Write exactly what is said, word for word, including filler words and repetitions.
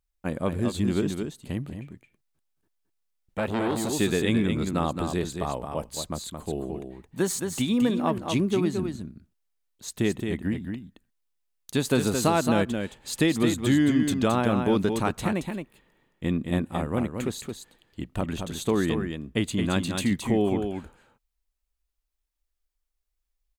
of his, of his university, university, Cambridge. Cambridge. But he, but also, he also said that England, England was now possessed by what Smuts called this, this demon, demon of, of jingoism. jingoism. Stead, Stead agreed. agreed. Just as Just a as side, side note, Stead, Stead was doomed to die on board the Titanic. Titanic. In, in an ironic, ironic twist, twist, he had published, published a story in eighteen ninety-two called